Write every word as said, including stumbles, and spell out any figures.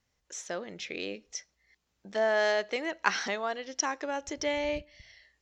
So intrigued. The thing that I wanted to talk about today